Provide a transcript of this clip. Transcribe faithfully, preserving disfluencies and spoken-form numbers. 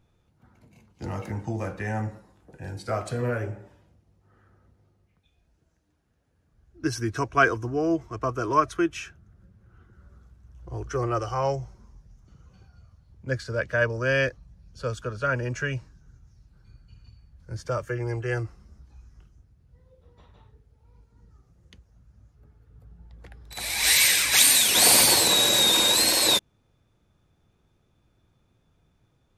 then I can pull that down and start terminating. This is the top plate of the wall above that light switch. I'll drill another hole next to that cable there, so it's got its own entry, and start feeding them down.